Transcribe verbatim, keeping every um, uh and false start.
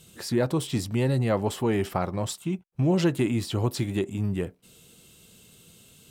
K sviatosti zmierenia vo svojej farnosti môžete ísť hocikde inde.